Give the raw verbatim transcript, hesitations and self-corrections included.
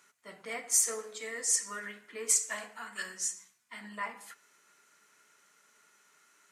The dead soldiers were replaced by others, and life